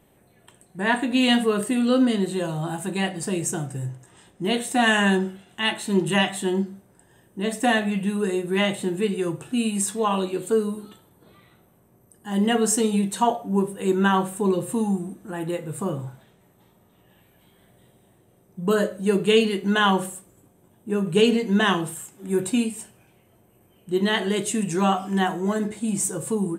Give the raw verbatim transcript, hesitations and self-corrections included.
Back again for a few little minutes, y'all. I forgot to say something. Next time, Action Jackson, next time you do a reaction video, please swallow your food. I never seen you talk with a mouthful of food like that before. But your gated mouth, your gated mouth, your teeth, did not let you drop not one piece of food